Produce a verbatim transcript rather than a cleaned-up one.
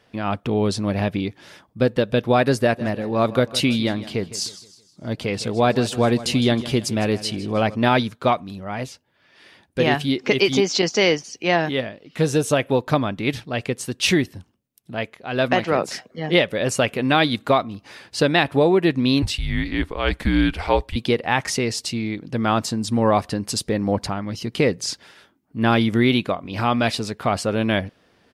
you know, outdoors and what have you. But the, but why does that matter? Well, I've got two young kids. Okay, so why does why do two young kids matter to you? Well, like now you've got me, right? But yeah, if you, if it you, is just is, yeah, yeah, because it's like, well, come on, dude, like it's the truth. Like I love Bedrock. my kids, yeah, yeah, but it's like, and now you've got me. So Matt, what would it mean to you if I could help you get access to the mountains more often to spend more time with your kids? Now you've really got me. How much does it cost? I don't know.